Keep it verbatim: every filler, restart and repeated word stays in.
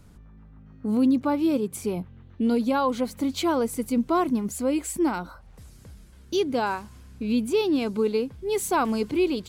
Вы не поверите, но я уже встречалась с этим парнем в своих снах. И да, видения были не самые приличные.